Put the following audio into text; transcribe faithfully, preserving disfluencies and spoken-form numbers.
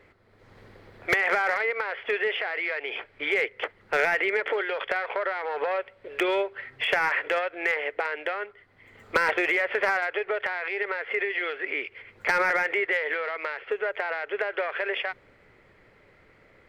محورهای مسدود شریانی: یک، قدیم پلدختر خرم‌آباد. دو، شهداد نهبندان. محدودیت تردد با تغییر مسیر جزئی: کمربندی دهلورا مسدود و تردد در داخل شهر